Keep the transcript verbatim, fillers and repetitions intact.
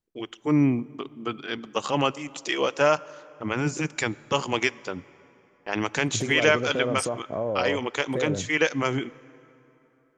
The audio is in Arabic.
وتكون ب- ب- بالضخامة دي. جي تي اي وقتها لما نزلت كانت ضخمة جدا، يعني ما كانش بتيجي فيه بعد لعب كده اللي فعلا، ما في... صح. اه ايوه، اه ما كان- ما كانش فعلا. فيه لعب ما...